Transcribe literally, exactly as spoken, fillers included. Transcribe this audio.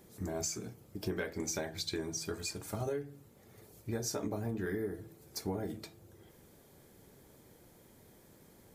Mass, uh, we came back in the sacristy and the server said, "Father, you got something behind your ear. It's white."